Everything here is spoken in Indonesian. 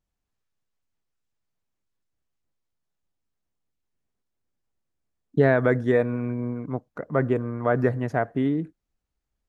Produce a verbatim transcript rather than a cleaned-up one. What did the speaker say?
Ya bagian muka, bagian wajahnya sapi,